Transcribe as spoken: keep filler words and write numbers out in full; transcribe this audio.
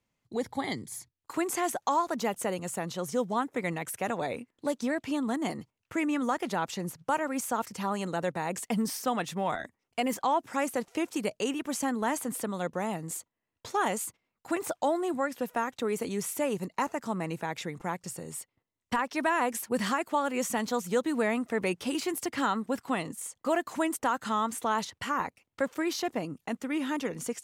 with Quince. Quince has all the jet-setting essentials you'll want for your next getaway, like European linen, premium luggage options, buttery soft Italian leather bags, and so much more. And is all priced at fifty to eighty percent less than similar brands. Plus, Quince only works with factories that use safe and ethical manufacturing practices. Pack your bags with high-quality essentials you'll be wearing for vacations to come with Quince. Go to quince.com slash pack for free shipping and three hundred sixty